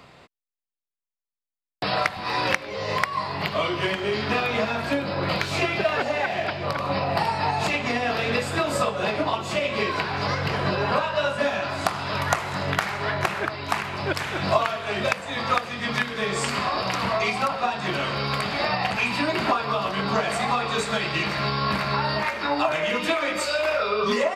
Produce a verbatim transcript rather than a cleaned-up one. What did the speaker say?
Okay, now you have to shake that hair. Shake your hair, lady. There's still something there. Come on, shake it. Clap those hands. Alright, lady, let's see if Dottie can do this. He's not bad, you know. He's doing quite well, I'm impressed. He might just make it. I think he'll do it. Yeah.